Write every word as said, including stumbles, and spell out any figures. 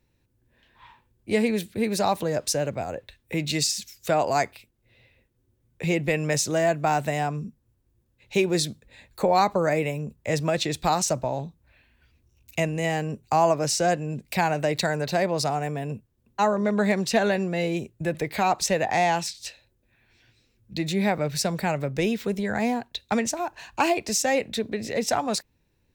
Yeah, he was he was awfully upset about it. He just felt like he had been misled by them. He was cooperating as much as possible. And then all of a sudden, kind of they turned the tables on him. And I remember him telling me that the cops had asked, did you have a, some kind of a beef with your aunt? I mean, it's, I, I hate to say it, but it's almost